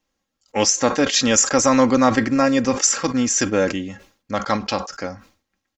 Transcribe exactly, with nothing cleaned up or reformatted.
Ostatecznie skazano go na wygnanie do wschodniej Syberii, na Kamczatkę.